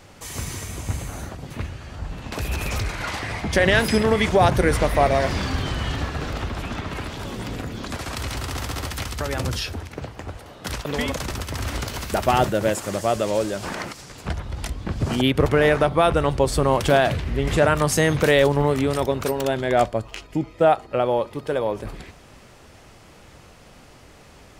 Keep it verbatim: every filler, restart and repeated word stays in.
Cioè neanche un uno vu quattro riesco a fare, raga. Proviamoci. Da pad, pesca, da pad ha voglia. I pro player da pad non possono, cioè vinceranno sempre un uno vu uno contro uno da M K. Tutta la vo- tutte le volte.